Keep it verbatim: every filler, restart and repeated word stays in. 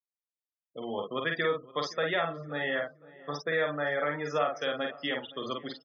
Вот. Вот эти вот постоянные, постоянная иронизация над тем, что запустить